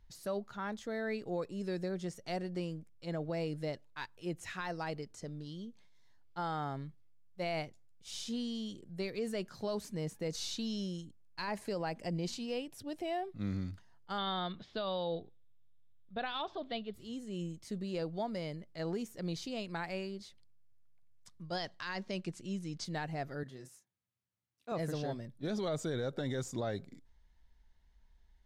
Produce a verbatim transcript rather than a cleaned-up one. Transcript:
so contrary, or either they're just editing in a way that I, it's highlighted to me um, that she, there is a closeness that she, I feel like, initiates with him. Mm-hmm. Um, so, but I also think it's easy to be a woman, at least, I mean, she ain't my age, but I think it's easy to not have urges oh, as a sure. woman. Yeah, that's what I said. I think it's like,